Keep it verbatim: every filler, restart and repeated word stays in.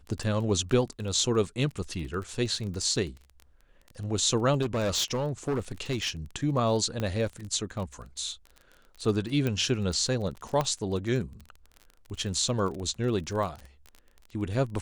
The town was built in a sort of amphitheater facing the sea, and was surrounded by a strong fortification two miles and a half in circumference, so that even should an assailant cross the lagoon, which in summer was nearly dry, he would have